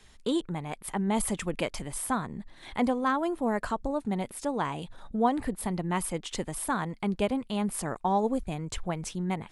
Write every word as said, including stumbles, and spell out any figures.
eight minutes a message would get to the sun, and allowing for a couple of minutes delay, one could send a message to the sun and get an answer all within twenty minutes.